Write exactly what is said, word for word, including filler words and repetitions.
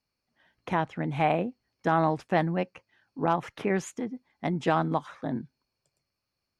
Katherine Hay, Donald Fenwick, Ralph Kiersted, and John Laughlin.